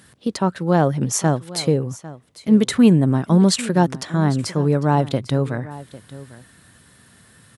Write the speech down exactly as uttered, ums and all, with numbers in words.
He talked well himself, too. In between them, I almost forgot the time till we arrived at Dover.